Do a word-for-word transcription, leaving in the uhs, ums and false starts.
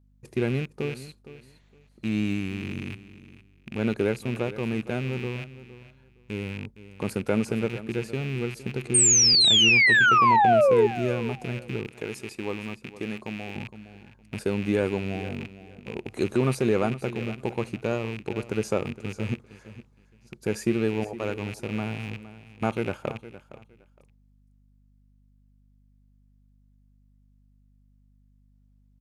estiramientos y, bueno, quedarse un rato meditándolo, eh, concentrándose en la respiración. Igual siento que ayuda un poquito como a comenzar el día más tranquilo, porque a veces igual uno tiene como, no sé, un día como, que, que uno se levanta como un poco agitado, un poco estresado, entonces se sirve como para comenzar más, más relajado.